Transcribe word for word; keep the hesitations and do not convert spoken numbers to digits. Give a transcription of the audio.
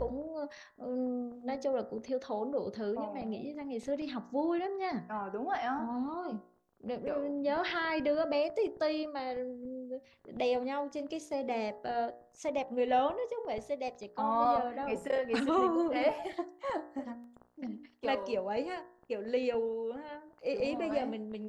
cũng ừm, nói chung là cũng thiếu thốn đủ thứ, Ờ, nhưng mà nghĩ ra ngày xưa đi học vui lắm nha. ờ, đúng vậy á. Ôi, đ- đ- Kiểu nhớ hai đứa bé tí ti mà đèo nhau trên cái xe đạp, ờ, xe đạp người lớn đó chứ không phải xe đạp trẻ con bây ờ, giờ ngày đâu. xưa ngày xưa mình cũng thế. Mà Kiểu kiểu ấy ha, kiểu liều ha. Ý, đúng ý bây giờ rồi. mình mình